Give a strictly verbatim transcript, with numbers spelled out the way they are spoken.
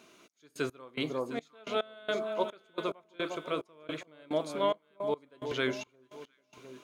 wszyscy zdrowi. zdrowi. Myślę, że okres przygotowawczy przepracowaliśmy mocno, było widać, że już